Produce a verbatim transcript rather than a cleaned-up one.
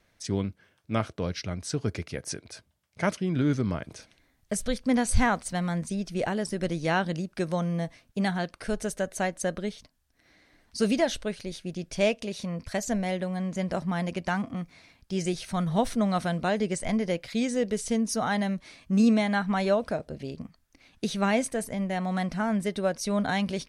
nach Deutschland zurückgekehrt sind. Katrin Löwe meint: Es bricht mir das Herz, wenn man sieht, wie alles über die Jahre Liebgewonnene innerhalb kürzester Zeit zerbricht. So widersprüchlich wie die täglichen Pressemeldungen sind auch meine Gedanken, die sich von Hoffnung auf ein baldiges Ende der Krise bis hin zu einem Nie mehr nach Mallorca bewegen. Ich weiß, dass in der momentanen Situation eigentlich